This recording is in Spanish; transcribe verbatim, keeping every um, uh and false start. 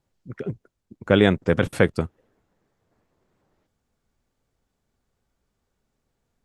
Ca- Caliente, perfecto.